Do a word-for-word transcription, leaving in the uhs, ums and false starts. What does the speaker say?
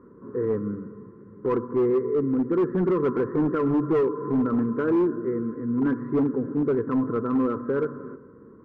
Eh, porque el monitoreo de centro representa un hito fundamental en, en una acción conjunta que estamos tratando de hacer